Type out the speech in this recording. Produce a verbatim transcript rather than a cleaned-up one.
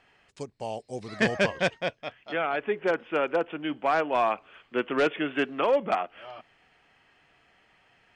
football over the goalpost. Yeah, I think that's uh, that's a new bylaw that the Redskins didn't know about.